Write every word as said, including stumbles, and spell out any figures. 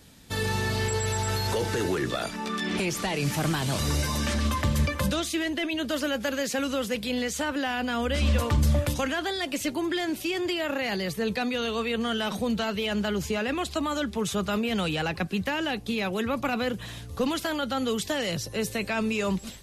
COPE Huelva. Estar informado. Dos y veinte minutos de la tarde, saludos de quien les habla, Ana Oreiro. Jornada en la que se cumplen cien días reales del cambio de gobierno en la Junta de Andalucía. Le hemos tomado el pulso también hoy a la capital, aquí a Huelva, para ver cómo están notando ustedes este cambio